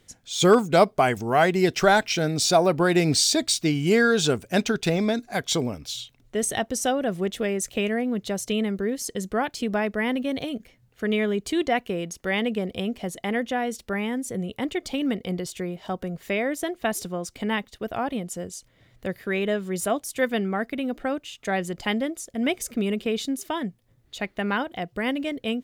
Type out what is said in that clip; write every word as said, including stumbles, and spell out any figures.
Served up by Variety Attractions, celebrating sixty years of entertainment excellence. This episode of Which Way is Catering with Justine and Bruce is brought to you by Brannigan Incorporated. For nearly two decades, Brannigan Incorporated has energized brands in the entertainment industry, helping fairs and festivals connect with audiences. Their creative, results-driven marketing approach drives attendance and makes communications fun. Check them out at brannigan inc